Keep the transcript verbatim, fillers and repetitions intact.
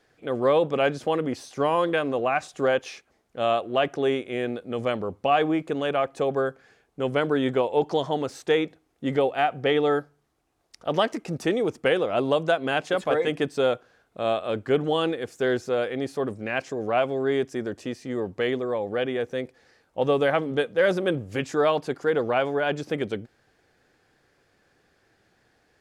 in a row, but I just want to be strong down the last stretch, uh, likely in November. Bye week in late October. November, you go Oklahoma State. You go at Baylor. I'd like to continue with Baylor. I love that matchup. I think it's a uh, a good one. If there's uh, any sort of natural rivalry, it's either T C U or Baylor already, I think. Although there haven't been, there hasn't been vitriol to create a rivalry. I just think it's a